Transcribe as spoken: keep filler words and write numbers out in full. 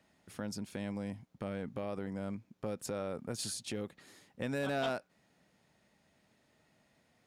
friends and family by bothering them, but uh, that's just a joke. And then uh,